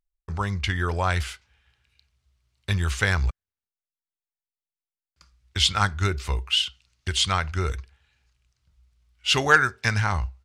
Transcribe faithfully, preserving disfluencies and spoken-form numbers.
bring to your life and your family. It's not good, folks. It's not good. So where and how